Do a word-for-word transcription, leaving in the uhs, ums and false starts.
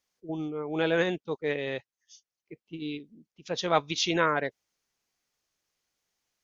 un, un elemento che, che ti, ti faceva avvicinare.